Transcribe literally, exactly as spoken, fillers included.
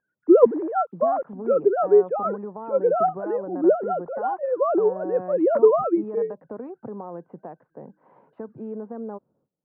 Як ви е, формулювали, підбирали наративи так, е, щоб і редактори приймали ці тексти, щоб і іноземна